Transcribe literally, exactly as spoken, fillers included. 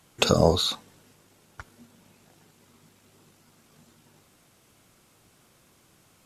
aus